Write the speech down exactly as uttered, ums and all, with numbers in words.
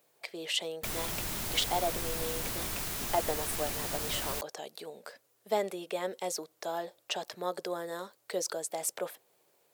Kvéseinknek és eredményeinknek ebben a formában is hangot adjunk. Vendégem ezúttal Csat Magdolna, közgazdász prof.